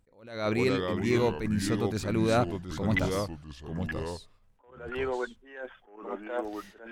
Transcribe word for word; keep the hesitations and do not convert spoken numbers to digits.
Hola Gabriel, Hola, Gabriel Diego Penisoto te saluda. ¿Cómo estás? ¿Cómo estás? Hola Diego, buenos días. ¿Cómo estás?